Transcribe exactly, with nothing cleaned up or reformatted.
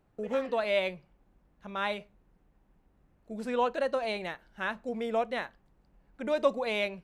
กูพึ่งตัวเองทำไมกูซื้อรถก็ได้ตัวเองเนี่ยฮะกูมีรถเนี่ยก็ด้วยตัวกูเอง